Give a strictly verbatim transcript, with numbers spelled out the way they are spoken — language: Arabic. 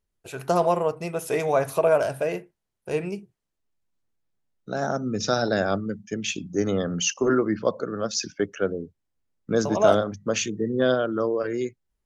شلتها مرة اتنين بس ايه، هو هيتخرج على قفايا. فاهمني؟ لا يا عم سهلة يا عم، بتمشي الدنيا، مش كله بيفكر بنفس الفكرة دي. الناس طب انا بتع- بتمشي الدنيا اللي هو ايه،